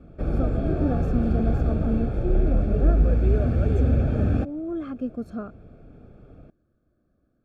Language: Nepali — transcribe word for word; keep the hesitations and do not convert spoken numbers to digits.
सबैकुरा सम्झन सक्दिनु भनेर लागेको छ।